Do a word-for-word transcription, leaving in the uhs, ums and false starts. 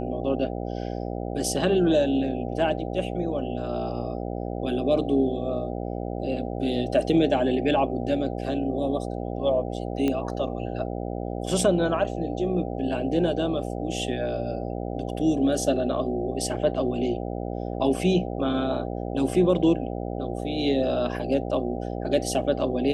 الموضوع ده. بس هل ال- ال- البتاعة دي بتحمي ولا ولا برضو آه، آه، بتعتمد على اللي بيلعب قدامك؟ هل هو واخد الموضوع بجدية أكتر ولا لأ؟ خصوصا إن أنا عارف إن الجيم اللي عندنا ده ما فيهوش آه، دكتور مثلا أو إسعافات أولية، أو فيه ما لو فيه برضو قول لي، لو في آه، حاجات أو حاجات إسعافات أولية